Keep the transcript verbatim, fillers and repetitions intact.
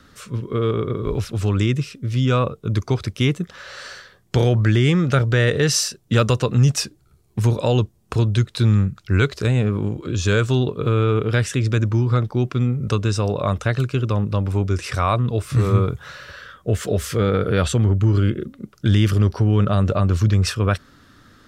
uh, of volledig via de korte keten. Probleem daarbij is ja, dat dat niet voor alle producten lukt. Hè. Zuivel uh, rechtstreeks bij de boer gaan kopen, dat is al aantrekkelijker dan, dan bijvoorbeeld graan of... Mm-hmm. Uh, Of, of uh, ja, sommige boeren leveren ook gewoon aan de, aan de voedingsverwerking.